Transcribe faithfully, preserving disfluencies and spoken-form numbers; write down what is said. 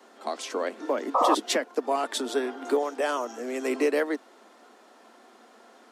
Cox Troy. Well, just check the boxes going down. I mean, they did everything.